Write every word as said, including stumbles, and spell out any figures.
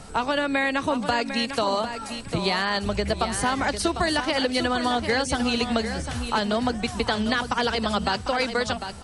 Ako na meron akong bag dito. Ayan, maganda pang summer. At super laki. Alam niyo naman mga girls, ang hilig mag, ano, magbitbit ang napakalaki mga bag. Tory Burch ang